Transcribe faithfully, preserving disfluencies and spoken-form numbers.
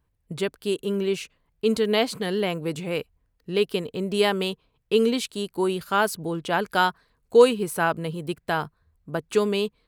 جبکہ English international language ہے لیکن انڈیا میں انگلش کی کوئی خاص بول چال کا کوئی حساب نہیں دکھتا بچوں میں